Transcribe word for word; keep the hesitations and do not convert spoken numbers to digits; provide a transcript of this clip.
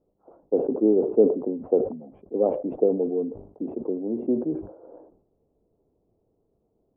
Essa coisa é cento e trinta e sete milhões. Eu acho que isto é uma boa notícia para os municípios,